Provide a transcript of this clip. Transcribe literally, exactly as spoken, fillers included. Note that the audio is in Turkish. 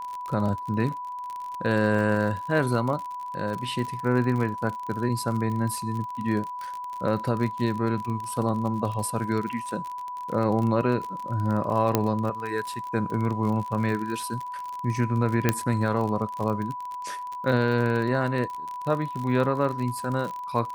kanaatindeyim. Ee, her zaman e, bir şey tekrar edilmediği takdirde insan beyninden silinip gidiyor. Ee, tabii ki böyle duygusal anlamda hasar gördüysen e, onları e, ağır olanlarla gerçekten ömür boyu unutamayabilirsin. Vücudunda bir resmen yara olarak kalabilir. Ee, Yani tabii ki bu yaralar da insanı kalk